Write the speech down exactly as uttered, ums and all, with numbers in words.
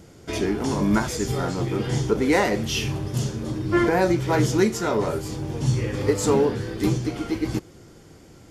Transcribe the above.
I'm not a massive fan of them, but the Edge barely plays lead solos. It's all ding, diggy, diggy, diggy.